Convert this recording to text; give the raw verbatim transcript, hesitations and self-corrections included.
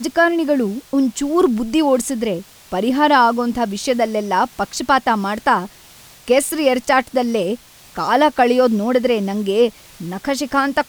ರಾಜಕಾರಣಿಗಳು ಒಂಚೂರು ಬುದ್ಧಿ ಓಡ್ಸಿದ್ರೆ ಪರಿಹಾರ ಆಗೋಂಥ ವಿಷ್ಯದಲ್ಲೆಲ್ಲ ಪಕ್ಷಪಾತ ಮಾಡ್ತಾ ಕೆಸ್ರು ಎರ್ಚಾಟ್ದಲ್ಲೇ ಕಾಲ ಕಳ್ಯೋದ್ ನೋಡುದ್ರೆ ನಂಗೆ ನಖಶಿಖಾಂತ